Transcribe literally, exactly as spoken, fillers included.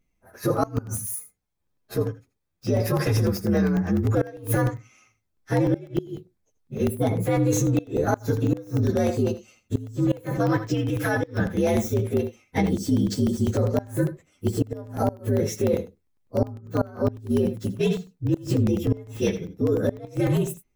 Çok anlamsız. Çok ya çok şaşırmıştım ben ona. Hani bu kadar insan hani böyle bir e, sen, sen de şimdi az çok biliyorsundur belki değişimi hesaplamak gibi bir tabir vardı. Yani sürekli hani iki iki iki toplarsın. iki dört altı işte on falan on ikiye gitmek değişimde kümülatif yapıyor. Bu öğrenciler hepsi